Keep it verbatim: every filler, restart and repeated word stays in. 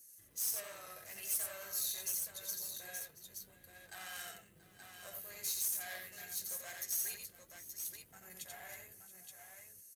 So any cells just just woke up. Um, hopefully she's tired enough to go back to sleep. Go back to sleep on the drive. On the drive.